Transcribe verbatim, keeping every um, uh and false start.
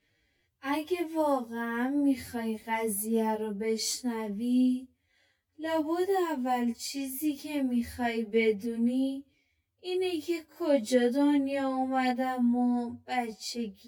اگه واقعا میخوای قضیه رو بشنوی، لابد اول چیزی که میخوای بدونی اینه که کجا دنیا اومدم و بچگی